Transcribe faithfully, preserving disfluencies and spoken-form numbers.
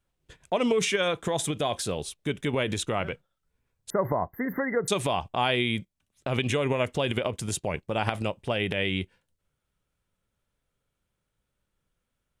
Onimusha crossed with Dark Souls. Good, good way to describe it. So far. Seems pretty good. So far. I have enjoyed what I've played of it up to this point, but I have not played a